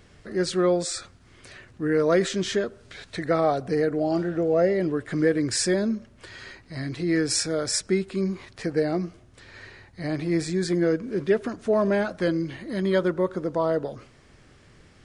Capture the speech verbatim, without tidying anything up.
Israel's relationship to God. They had wandered away and were committing sin, and he is uh, speaking to them, and he is using a, a different format than any other book of the Bible.